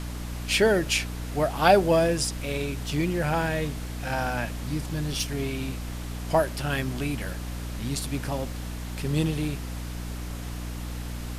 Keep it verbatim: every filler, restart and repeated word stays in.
church where I was a junior high uh, youth ministry part-time leader. It used to be called Community